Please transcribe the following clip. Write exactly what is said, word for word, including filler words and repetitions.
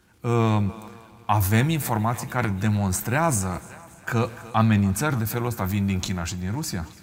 Avem informații care demonstrează că amenințări de felul ăsta vin din China și din Rusia?